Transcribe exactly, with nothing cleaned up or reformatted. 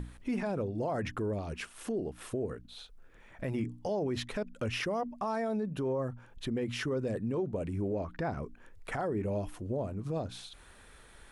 He had a large garage full of Fords, and he always kept a sharp eye on the door to make sure that nobody who walked out carried off one of us.